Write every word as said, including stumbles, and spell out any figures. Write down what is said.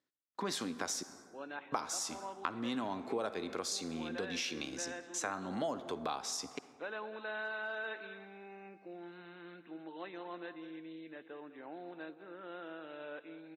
Come sono i tassi? Bassi, almeno ancora per i prossimi dodici mesi. Saranno molto bassi.